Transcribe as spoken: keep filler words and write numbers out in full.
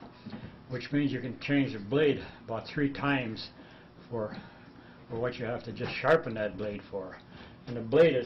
which means you can change the blade about three times for, for what you have to just sharpen that blade for. And the blade is